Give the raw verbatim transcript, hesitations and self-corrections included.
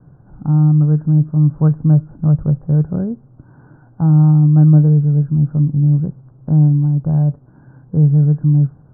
I'm originally from Fort Smith, Northwest Territories. Um, my mother is originally from Inuvik, and my dad is originally